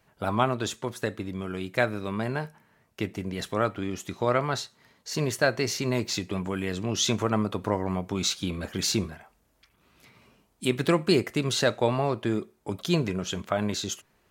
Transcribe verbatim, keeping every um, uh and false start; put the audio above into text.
Λαμβάνοντας υπόψη τα επιδημιολογικά δεδομένα και την διασπορά του ιού στη χώρα μας, συνιστάται η συνέχιση του εμβολιασμού σύμφωνα με το πρόγραμμα που ισχύει μέχρι σήμερα. Η Επιτροπή εκτίμησε ακόμα ότι ο κίνδυνος εμφάνισης